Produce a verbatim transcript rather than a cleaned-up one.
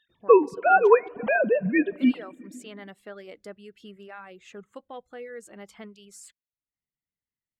A video from C N N affiliate W P V I showed football players and attendees